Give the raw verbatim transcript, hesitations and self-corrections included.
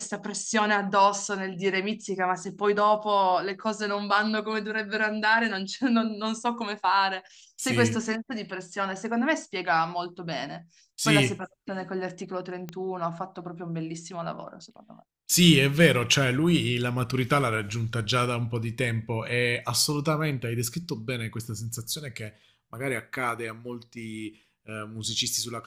questa pressione addosso nel dire mizzica, ma se poi dopo le cose non vanno come dovrebbero andare, non, c'è- non- non so come fare. Sì, questo Sì, senso di pressione, secondo me spiega molto bene. Poi la sì. separazione con l'articolo trentuno ha fatto proprio un bellissimo lavoro, secondo me. Sì, è vero, cioè lui la maturità l'ha raggiunta già da un po' di tempo e assolutamente hai descritto bene questa sensazione che magari accade a molti eh, musicisti sulla